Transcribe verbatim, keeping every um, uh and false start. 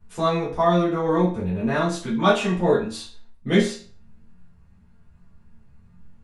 flung the parlor door open and announced with much importance, "Miss